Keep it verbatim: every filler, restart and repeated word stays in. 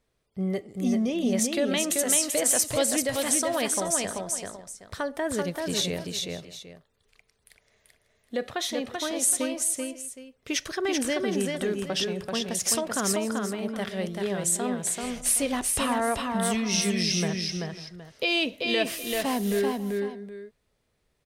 inné. Est-ce que même Est-ce que ça, même se fait, ça, ça se produit de façon inconsciente? Prends le temps de réfléchir. Le prochain, le prochain point, c'est... Puis je pourrais même je dire pourrais les, les deux les prochains points, points, parce qu'ils sont quand même, quand même interreliés ensemble. ensemble. C'est la peur, la peur du jugement. jugement. Et, Et le, le fameux... fameux